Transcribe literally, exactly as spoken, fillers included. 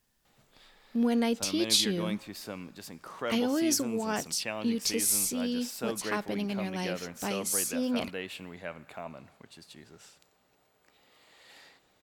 When I so teach you, going through some just incredible I always want you to see so what's happening in your life by seeing that foundation it. We have in common, which is Jesus.